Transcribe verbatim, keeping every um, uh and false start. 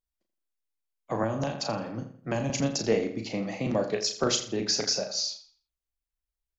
Around that time, Management Today became Haymarket's first big success.